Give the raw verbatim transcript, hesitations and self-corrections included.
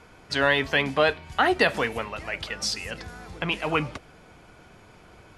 or anything, but I definitely wouldn't let my kids see it. I mean, when